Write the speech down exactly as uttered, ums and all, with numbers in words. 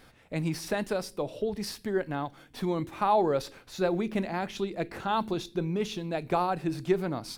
And he sent us the Holy Spirit now to empower us so that we can actually accomplish the mission that God has given us.